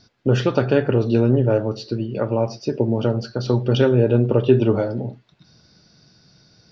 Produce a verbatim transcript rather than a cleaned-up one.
Došlo také k rozdělení vévodství a vládci Pomořanska soupeřili jeden proti druhému.